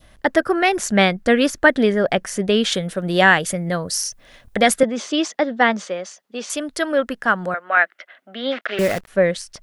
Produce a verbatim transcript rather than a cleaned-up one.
At the commencement, there is but little exudation from the eyes and nose, but as the disease advances, this symptom will become more marked, being clear at first,